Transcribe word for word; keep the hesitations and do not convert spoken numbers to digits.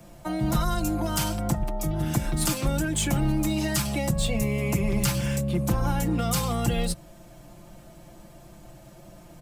마음과 선물을 준비했겠지 기뻐할 너를